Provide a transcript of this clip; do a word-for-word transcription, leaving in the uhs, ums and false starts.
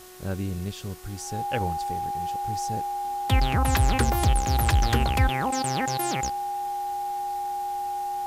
Uh, the initial preset, everyone's favorite initial preset.